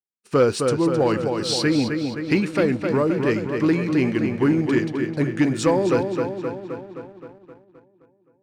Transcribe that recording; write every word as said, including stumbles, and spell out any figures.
First to arrive at the scene, he found Brody bleeding and wounded, and Gonzalez